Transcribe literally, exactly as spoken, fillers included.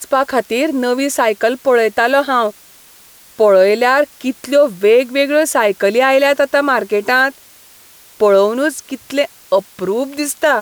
वचपाखातीर नवी सायकल पळयतालों हांव. पळयल्यार कितल्यो वेगवेगळ्यो सायकली आयल्यात आतां मार्केटांत. पळोवनूच कितलें अप्रूप दिसता.